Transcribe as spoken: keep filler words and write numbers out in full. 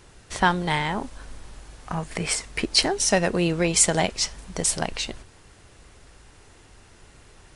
thumbnail of this picture so that we reselect the selection.